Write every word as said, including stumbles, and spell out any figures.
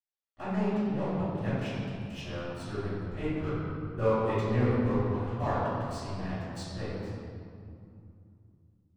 I made no objection to Sharon serving the paper, though it nearly broke my heart to see Maggie's face.